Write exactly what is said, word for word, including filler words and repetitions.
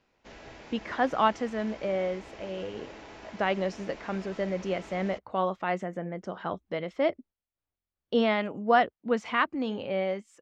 because autism is a diagnosis that comes within the D S M, it qualifies as a mental health benefit. And what was happening is